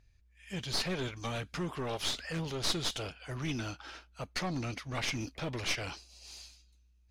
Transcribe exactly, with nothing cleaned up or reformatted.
It is headed by Prokhorov's elder sister, Irina, a prominent Russian publisher.